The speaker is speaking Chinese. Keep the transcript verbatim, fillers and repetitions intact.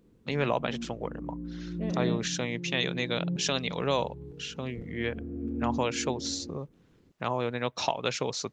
因为老板是中国人嘛，他有生鱼片，有那个生牛肉、生鱼，然后寿司，然后有那种烤的寿司，